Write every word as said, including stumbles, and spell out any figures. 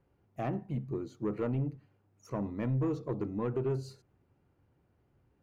and peoples were running from members of the murderous